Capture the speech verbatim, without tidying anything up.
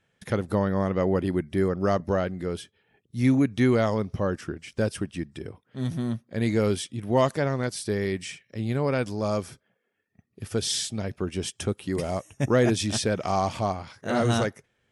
kind of going on about what he would do. And Rob Brydon goes, you would do Alan Partridge. That's what you'd do. Mm-hmm. And he goes, you'd walk out on that stage, and you know what I'd love? If a sniper just took you out, right as you said, aha. And uh-huh. I was like,